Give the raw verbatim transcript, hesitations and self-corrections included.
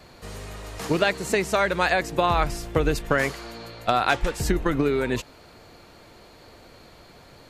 Would like to say sorry to my ex-boss for this prank. Uh, I put super glue in his